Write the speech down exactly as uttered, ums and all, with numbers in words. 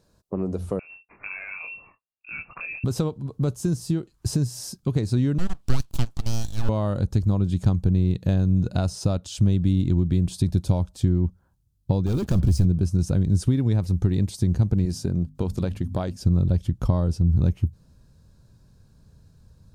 one of the first. But so, but since you're since okay, so you're not a company, you are a technology company, and as such, maybe it would be interesting to talk to all the other companies in the business. I mean, in Sweden, we have some pretty interesting companies in both electric bikes and electric cars and electric.